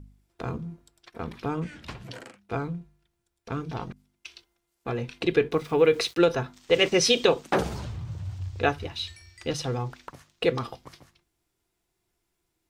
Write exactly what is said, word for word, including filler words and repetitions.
Pam, pam, pam, pam, pam, pam. Vale, Creeper, por favor, explota. ¡Te necesito! Gracias, me has salvado. Qué majo.